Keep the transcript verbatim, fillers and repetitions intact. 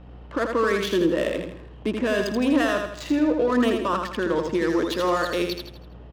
Preparation Day, because we have two ornate box turtles here, which are a